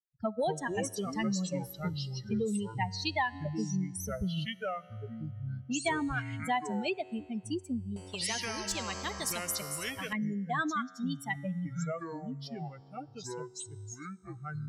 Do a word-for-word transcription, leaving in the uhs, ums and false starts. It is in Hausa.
Kagota a sultan model kilomita shida da ɗigo sifili. Yi dama za ta mai da kai kan titin Buke za ka wuce Matata Success a hannun dama mita ɗari.